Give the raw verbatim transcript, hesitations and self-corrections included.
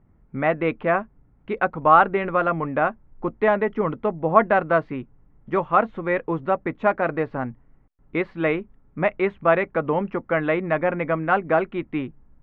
ਮੈਂ ਦੇਖਿਆ ਕਿ ਅਖ਼ਬਾਰ ਦੇਣ ਵਾਲਾ ਮੁੰਡਾ ਕੁੱਤਿਆਂ ਦੇ ਝੁੰਡ ਤੋਂ ਬਹੁਤ ਡਰਦਾ ਸੀ ਜੋ ਹਰ ਸਵੇਰ ਉਸ ਦਾ ਪਿੱਛਾ ਕਰਦੇ ਸਨ। ਇਸ ਲਈ ਮੈਂ ਇਸ ਬਾਰੇ ਕਦਮ ਚੁੱਕਣ ਲਈ ਨਗਰ ਨਿਗਮ ਨਾਲ ਗੱਲ ਕੀਤੀ।